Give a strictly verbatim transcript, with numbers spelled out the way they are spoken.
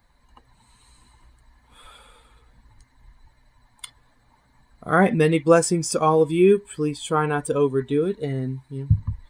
All right, many blessings to all of you. Please try not to overdo it, and you know,